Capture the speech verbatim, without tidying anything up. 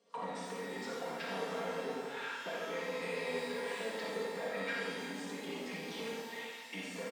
con esperienza, con ciò che farò, perché the fact that entry instigating him is the